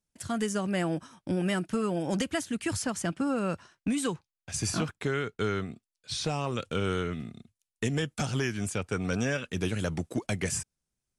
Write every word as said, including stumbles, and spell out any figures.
Désormais, on, on met un peu, on, on déplace le curseur, c'est un peu euh, museau. C'est sûr hein que euh, Charles euh, aimait parler d'une certaine manière, et d'ailleurs il a beaucoup agacé